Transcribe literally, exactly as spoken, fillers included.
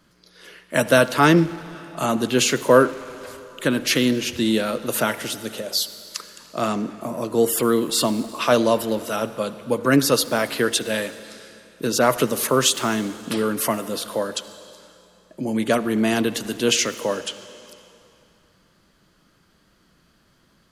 At that time, uh, the district court kind of changed the uh, the factors of the case. Um, I'll go through some high level of that, but what brings us back here today is after the first time we were in front of this court, when we got remanded to the district court,